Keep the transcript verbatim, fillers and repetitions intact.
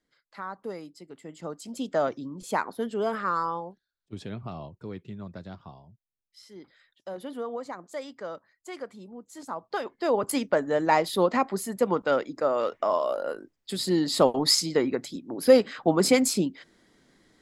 它对这个全球经济的影响。孙主任好。主持人好，各位听众大家好。是，呃，孙主任，我想这一个这个题目，至少对对我自己本人来说，它不是这么的一个呃，就是熟悉的一个题目，所以我们先请